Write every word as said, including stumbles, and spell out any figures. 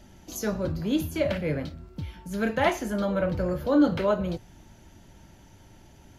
Всього двісті гривень. Звертайся за номером телефону до адміністрації.